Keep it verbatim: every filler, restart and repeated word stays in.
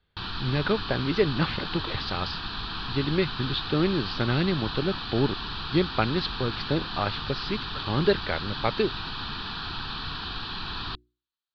مےٚ گوٚو تمہ وز نفرتک احساس ییٚلہ مےٚ ہندوستٲنۍ زنانہ متعلق پوٚر ییٚمۍ پننس پاکستٲنۍ عاشقس سۭتۍ کھاندر کرنہٕ پتہٕ